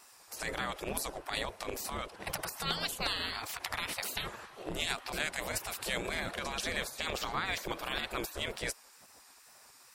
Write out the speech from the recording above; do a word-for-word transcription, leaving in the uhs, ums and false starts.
Играют музыку, поют, танцуют. Это постановочная фотография вся? Нет, для этой выставки мы предложили всем желающим отправлять нам снимки